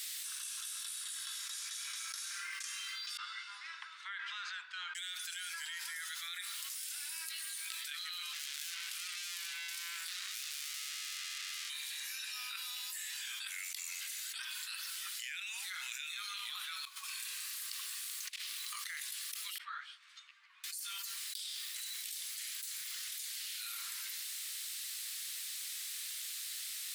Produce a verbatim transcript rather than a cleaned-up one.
Very pleasant. Uh, good afternoon, good evening, everybody. Thank you. Yellow? Yeah, yellow, yellow. Okay, who's first? Stop.